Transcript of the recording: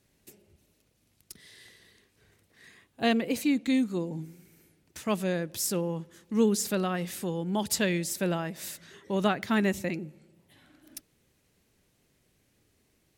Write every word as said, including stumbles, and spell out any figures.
Um, if you Google Proverbs or rules for life or mottos for life or that kind of thing,